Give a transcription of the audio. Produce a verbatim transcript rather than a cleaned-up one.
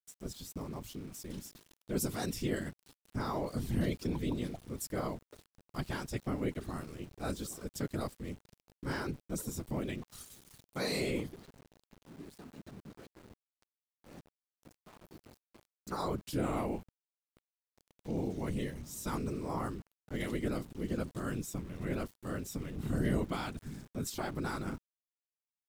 That's just not an option, it seems. There's a vent here. How very convenient. Let's go. I can't take my wig, apparently. That just, it took it off me. Man, that's disappointing. Hey! Oh, Joe. Oh, what here? Sound an alarm. Okay, we gotta, we gotta burn something. We gotta burn something real bad. Let's try banana.